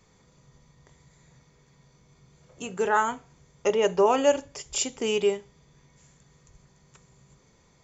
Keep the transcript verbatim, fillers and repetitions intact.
игра редолерт четыре